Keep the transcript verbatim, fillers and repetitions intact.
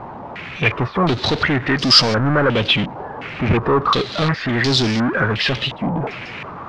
La question de propriété touchant l'animal abattu pouvait être ainsi résolue avec certitude.